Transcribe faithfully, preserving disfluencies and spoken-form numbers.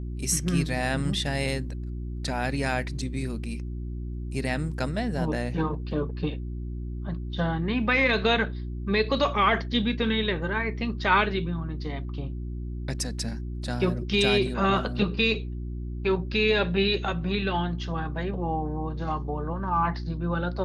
इसकी रैम शायद चार या आठ जीबी होगी। ये रैम कम है ज़्यादा है? Okay okay okay. अच्छा नहीं भाई, अगर मेरे को तो आठ जीबी तो नहीं लग रहा, आई थिंक चार जीबी होनी चाहिए आपकी। अच्छा अच्छा, चार क्योंकि चार ही अ, होगा। क्योंकि क्योंकि अभी अभी लॉन्च हुआ है भाई, वो वो जो आप बोल रहे हो ना आठ जीबी वाला, तो